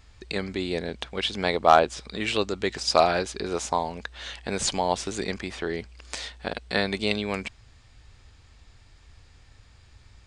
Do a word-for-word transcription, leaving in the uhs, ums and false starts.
M B in it, which is megabytes. Usually the biggest size is a song and the smallest is the M P three. Uh, and again, you want to